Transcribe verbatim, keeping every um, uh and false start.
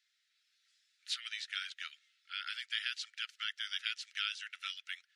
some of these guys go. Uh, I think they had some depth back there. They've had some guys they're developing.